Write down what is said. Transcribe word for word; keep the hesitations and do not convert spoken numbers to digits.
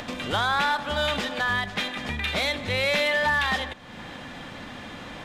Love blooms at night and daylight.